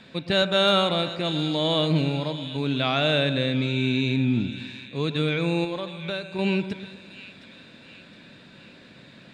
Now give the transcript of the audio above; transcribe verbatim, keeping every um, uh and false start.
تبارك الله رب العالمين ادعوا ربكم